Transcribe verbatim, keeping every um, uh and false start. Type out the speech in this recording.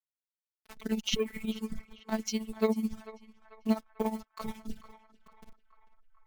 Включи фильм «Один дома» на окко.